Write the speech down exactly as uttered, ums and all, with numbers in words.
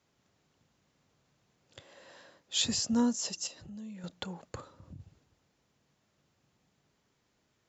шестнадцать на ютуб